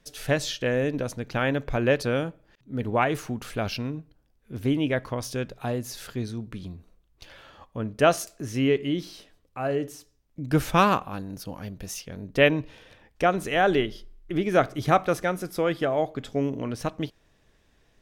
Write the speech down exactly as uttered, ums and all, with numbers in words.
feststellen, dass eine kleine Palette mit Y-Food-Flaschen weniger kostet als Frisubin. Und das sehe ich als Gefahr an, so ein bisschen. Denn ganz ehrlich, wie gesagt, ich habe das ganze Zeug ja auch getrunken und es hat mich